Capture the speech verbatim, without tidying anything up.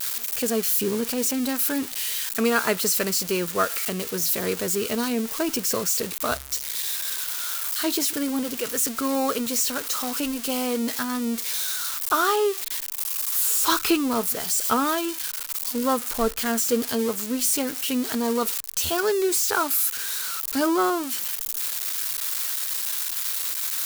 because I feel like I sound different. I mean, I've just finished a day of work and it was very busy and I am quite exhausted, but I just really wanted to give this a go and just start talking again, and I fucking love this. I love podcasting, I love researching, and I love telling you stuff. I love